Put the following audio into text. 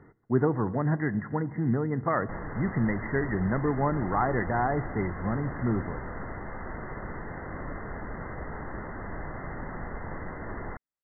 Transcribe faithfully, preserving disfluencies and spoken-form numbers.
With over one hundred twenty-two million parts, you can make sure your number one ride or die stays running smoothly.